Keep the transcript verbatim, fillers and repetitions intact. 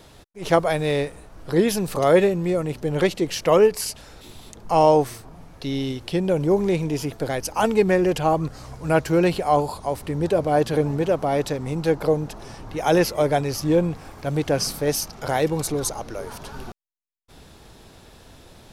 Ich habe eine Riesenfreude in mir und ich bin richtig stolz auf die Kinder und Jugendlichen, die sich bereits angemeldet haben und natürlich auch auf die Mitarbeiterinnen und Mitarbeiter im Hintergrund, die alles organisieren, damit das Fest reibungslos abläuft.